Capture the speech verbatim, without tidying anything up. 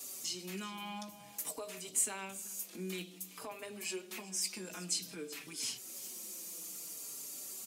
J'ai dit non, pourquoi vous dites ça? Mais quand même, je pense que un petit peu, oui.